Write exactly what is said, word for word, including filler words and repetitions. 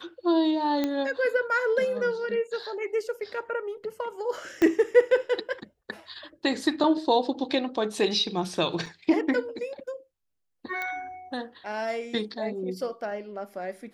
Ai, ai, É a coisa mais linda, ai. Maurício, eu falei: "Deixa eu ficar pra mim, por favor". Tem que ser tão fofo, por que não pode ser de estimação? É tão lindo. É, Aí fica aí fui aí. soltar ele lá fora, aí fui